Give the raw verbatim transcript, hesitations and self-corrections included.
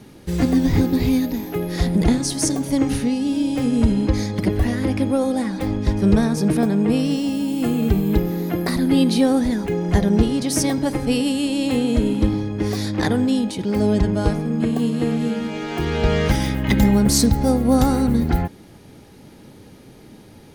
I never held my hand out and asked for something free, like a pride I could roll out for miles in front of me. I don't need your help, I don't need your sympathy, I don't need you to lower the bar for me. I know I'm superwoman,